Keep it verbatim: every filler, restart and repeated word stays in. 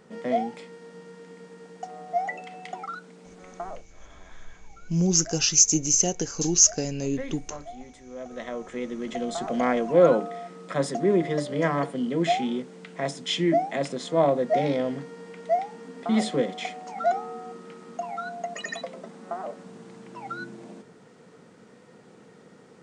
think. Музыка шестидесятых русская на YouTube. Fuck you to whoever the hell created the original Super Mario World, cause it really pisses me off when Yoshi has to chew, has to swallow the damn P-switch.